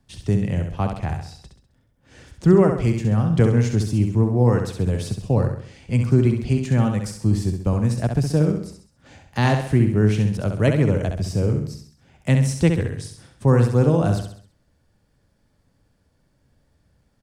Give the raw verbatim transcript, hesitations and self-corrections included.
Thin Air Podcast. Through our Patreon, donors receive rewards for their support, including Patreon-exclusive bonus episodes, ad-free versions of regular episodes, and stickers for as little as